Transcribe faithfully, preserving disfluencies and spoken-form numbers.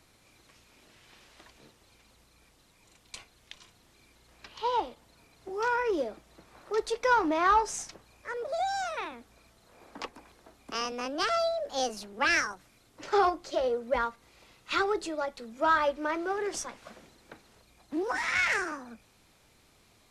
Hey, where are you? Where'd you go, Mouse? I'm here. And the name is Ralph. Okay, Ralph. How would you like to ride my motorcycle? Wow!